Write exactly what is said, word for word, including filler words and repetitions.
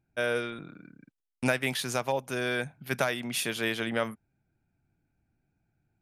największe zawody. Wydaje mi się, że jeżeli miałem